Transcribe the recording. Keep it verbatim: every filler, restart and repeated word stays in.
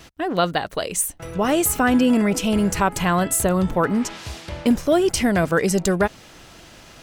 I love that place. Why is finding and retaining top talent so important? Employee turnover is a direct